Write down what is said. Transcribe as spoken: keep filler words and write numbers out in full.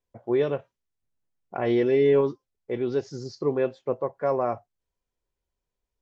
capoeira, aí ele, ele usa esses instrumentos para tocar lá.